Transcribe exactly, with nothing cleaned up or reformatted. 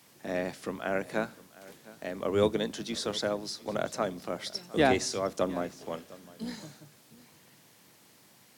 uh, from Erica. Um, are we all going to introduce ourselves one at a time first? Okay, yeah. So I've done my one.